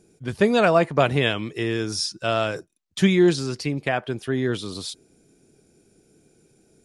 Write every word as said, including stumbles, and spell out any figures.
the thing that I like about him is uh, two years as a team captain, three years as a